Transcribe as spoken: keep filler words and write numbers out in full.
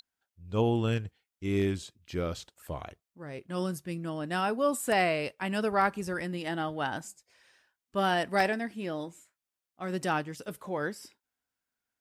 Nolan is just fine. Right. Nolan's being Nolan. Now, I will say, I know the Rockies are in the N L West, but right on their heels are the Dodgers, of course.